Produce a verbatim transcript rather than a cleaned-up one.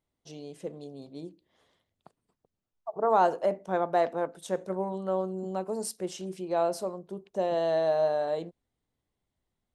femminili. Ho provato e poi vabbè, p c'è proprio un una cosa specifica, sono tutte in